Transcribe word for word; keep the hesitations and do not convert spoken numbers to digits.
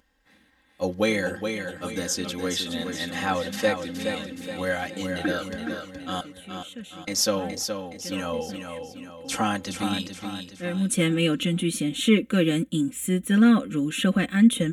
aware, aware of that situation and, and how it affected me and where I ended up. Um, and so, so you know, trying to be. 而目前没有证据显示个人隐私资料如社会安全